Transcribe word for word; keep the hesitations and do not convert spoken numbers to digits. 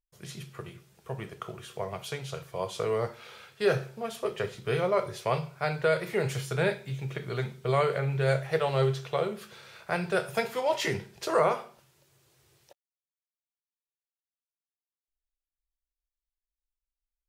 this is pretty probably the coolest one I've seen so far. So uh, yeah, nice work J T B, I like this one. And uh, if you're interested in it, you can click the link below and uh, head on over to Clove. And uh, thank you for watching. Ta-ra!